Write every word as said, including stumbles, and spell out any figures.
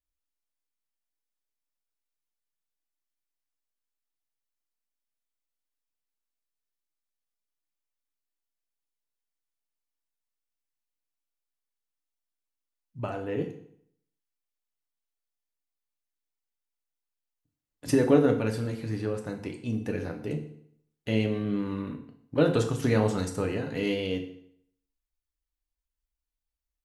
Vale. Sí, de acuerdo, me parece un ejercicio bastante interesante. Em, bueno, entonces construyamos una historia. Eh,